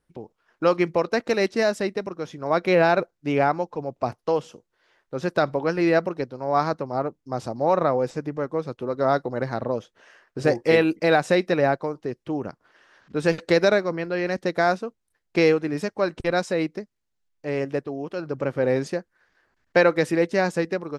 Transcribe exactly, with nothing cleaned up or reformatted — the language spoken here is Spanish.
Lo que importa es que le eches aceite porque si no va a quedar, digamos, como pastoso. Entonces tampoco es la idea porque tú no vas a tomar mazamorra o ese tipo de cosas. Tú lo que vas a comer es arroz. Entonces Ok. el, el aceite le da con textura. Entonces, ¿qué te recomiendo yo en este caso? Que utilices cualquier aceite, eh, el de tu gusto, el de tu preferencia, pero que sí le eches aceite porque